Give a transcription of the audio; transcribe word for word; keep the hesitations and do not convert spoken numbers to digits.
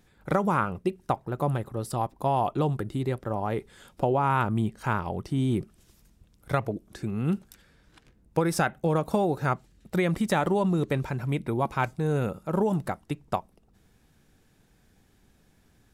ระหว่าง TikTok แล้วก็ Microsoft ก็ล่มเป็นที่เรียบร้อยเพราะว่ามีข่าวที่ระบุถึงบริษัท Oracle ครับเตรียมที่จะร่วมมือเป็นพันธมิตรหรือว่าพาร์ทเนอร์ร่วมกับ TikTok